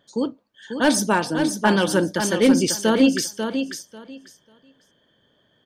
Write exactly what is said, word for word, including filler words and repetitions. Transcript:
es basen en els antecedents històrics